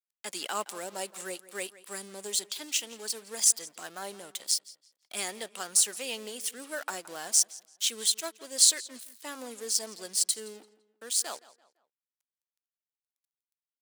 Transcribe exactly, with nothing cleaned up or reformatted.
At the opera, my great-great-grandmother's attention was arrested by my notice, and upon surveying me through her eyeglass, she was struck with a certain family resemblance to herself.